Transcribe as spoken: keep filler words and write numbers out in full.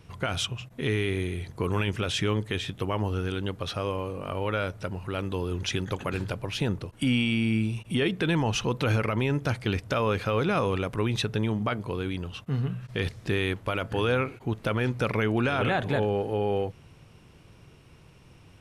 casos, eh, con una inflación que si tomamos desde el año pasado ahora estamos hablando de un ciento cuarenta por ciento. Y, y ahí tenemos otras herramientas que el Estado ha dejado de lado. La provincia tenía un banco de vinos uh-huh. este, para poder justamente regular, regular claro. o, o